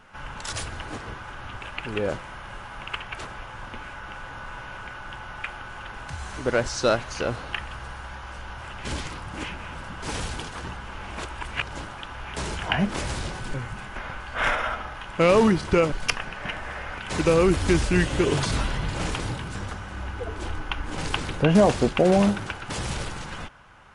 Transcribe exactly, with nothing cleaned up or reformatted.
Yeah. But I suck, so. What? I always die. But I always get three kills. There's no football one?